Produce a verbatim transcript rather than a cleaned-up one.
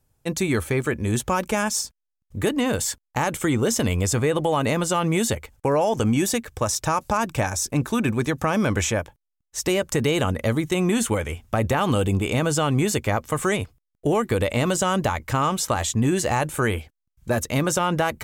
Into your favorite news podcasts? Good news. Ad-free listening is available on Amazon Music for all the music plus top podcasts included with your Prime membership. Stay up to date on everything newsworthy by downloading the Amazon Music app for free or go to amazon.com slash news ad free. That's amazon.com